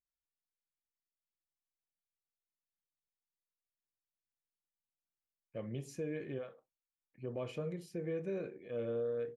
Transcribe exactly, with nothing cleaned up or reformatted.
Ya mid seviye ya, ya başlangıç seviyede